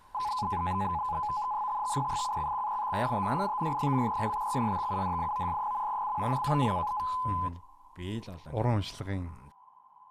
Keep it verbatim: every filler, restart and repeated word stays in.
чин тэр манер энэ төр бол супер штэ. А яг гоо манад нэг тийм нэг тавигдсан юм болохоор нэг тийм монотоны яваад байдаг байхгүй ингээд би л болоо уран уншлагын